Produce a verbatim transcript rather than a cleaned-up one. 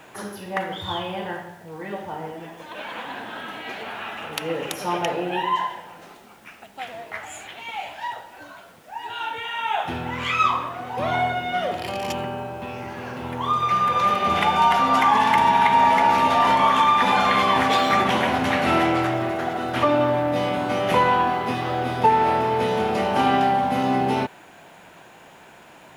Since we have a pianner, a real pianner. We do it. Samba eighty.